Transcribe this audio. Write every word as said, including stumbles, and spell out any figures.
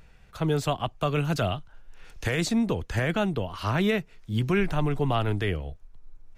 하면서 압박을 하자 대신도 대간도 아예 입을 다물고 마는데요.